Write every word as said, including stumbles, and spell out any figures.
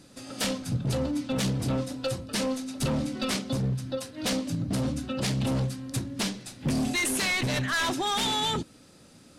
They say that I won't